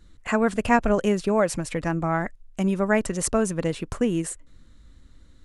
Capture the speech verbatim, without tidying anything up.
However, the capital is yours, Mister Dunbar, and you've a right to dispose of it as you please.